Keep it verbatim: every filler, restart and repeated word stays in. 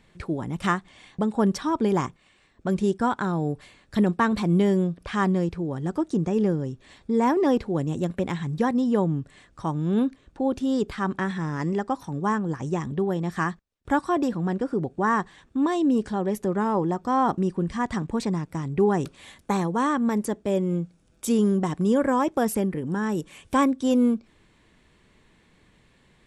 ถั่วนะคะบางคนชอบเลยแหละบางทีก็เอาขนมปังแผ่นหนึ่งทาเนยถั่วแล้วก็กินได้เลยแล้วเนยถั่วเนี่ยยังเป็นอาหารยอดนิยมของผู้ที่ทำอาหารแล้วก็ของว่างหลายอย่างด้วยนะคะเพราะข้อดีของมันก็คือบอกว่าไม่มีคอเลสเตอรอลแล้วก็มีคุณค่าทางโภชนาการด้วยแต่ว่ามันจะเป็นจริงแบบนี้ ร้อยเปอร์เซ็นต์ หรือไม่การกิน